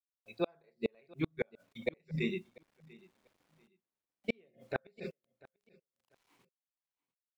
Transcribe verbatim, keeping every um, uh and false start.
itu ada S D lain juga tiga S D jadi iya tapi tapi